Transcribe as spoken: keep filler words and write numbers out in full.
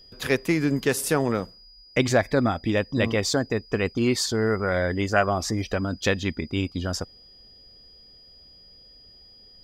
Traité d'une question, là. Exactement. Puis la, la mmh. question était traitée sur euh, les avancées, justement, de ChatGPT, intelligence artificielle.